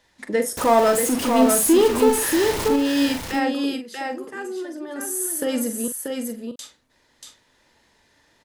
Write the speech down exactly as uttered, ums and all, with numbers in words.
da escola cinco e vinte e cinco e pego, e pego em casa mais ou menos seis e vinte.